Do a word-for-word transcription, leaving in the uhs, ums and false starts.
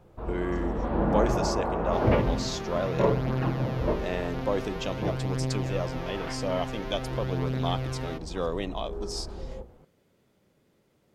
who both are second up in Australia, and both are jumping up towards the two thousand metres. So I think that's probably where the market's going to zero in. I was